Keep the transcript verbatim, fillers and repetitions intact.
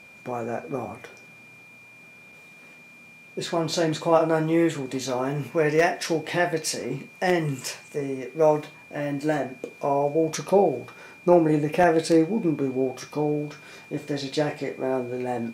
by that rod. This one seems quite an unusual design, where the actual cavity and the rod and lamp are water cooled. Normally the cavity wouldn't be water cooled if there's a jacket round the lamp